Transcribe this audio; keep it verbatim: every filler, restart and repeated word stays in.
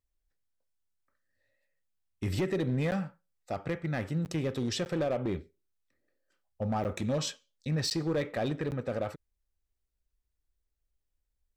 Ιδιαίτερη μνήα θα πρέπει να γίνει και για τον Ιουσέφ El Arabi. Ο Μαροκινός είναι σίγουρα η καλύτερη μεταγραφή